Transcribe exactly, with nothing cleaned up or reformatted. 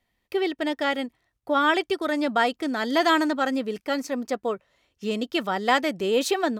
Bike വിൽപ്പനക്കാരൻ quality കുറഞ്ഞ bike നല്ലതാണെന്ന് പറഞ്ഞ് വിൽക്കാൻ ശ്രമിച്ചപ്പോൾ എനിക്ക് വല്ലാതെ ദേഷ്യം വന്നു.